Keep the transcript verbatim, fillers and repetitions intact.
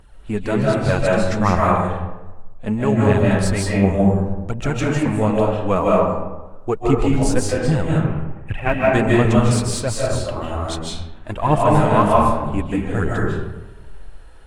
He had done his best to try, and no man could say more, but judging from what, well, what people had said to him, it hadn't been much of a success sometimes, and often enough he had been hurt.